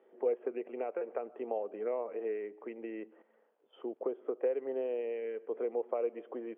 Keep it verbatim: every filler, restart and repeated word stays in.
può essere declinata in tanti modi, no? E quindi su questo termine potremmo fare disquisizioni